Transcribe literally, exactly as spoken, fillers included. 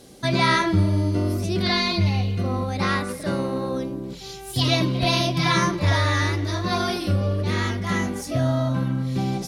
La música en el corazón, siempre cantando voy una canción.